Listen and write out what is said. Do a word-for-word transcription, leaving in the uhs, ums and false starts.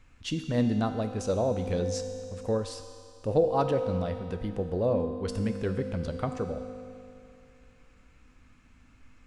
Chief Man did not like this at all because, of course, the whole object in life of the people below was to make their victims uncomfortable.